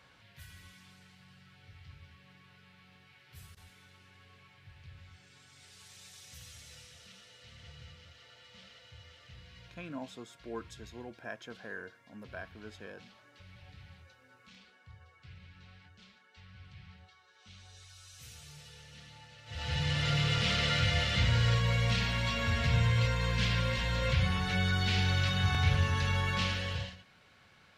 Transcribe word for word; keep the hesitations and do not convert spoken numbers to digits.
Kane also sports his little patch of hair on the back of his head.